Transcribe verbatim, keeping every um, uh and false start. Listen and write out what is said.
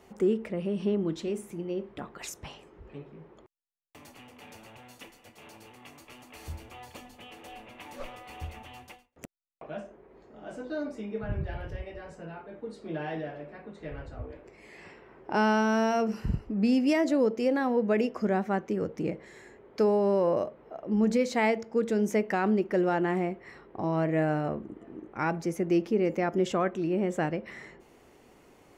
देख रहे हैं मुझे सीने टॉकर्स पे। Thank you. सर, हम सीन के बारे में जानना चाहेंगे जहाँ शराब में कुछ मिलाया जा रहा है, क्या कुछ कहना चाहोगे? बीवियाँ जो होती है ना वो बड़ी खुराफाती होती है, तो मुझे शायद कुछ उनसे काम निकलवाना है। और आप जैसे देख ही रहे थे, आपने शॉट लिए हैं सारे,